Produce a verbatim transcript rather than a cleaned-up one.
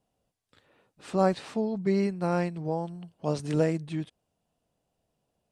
Flight four B nine one was delayed due to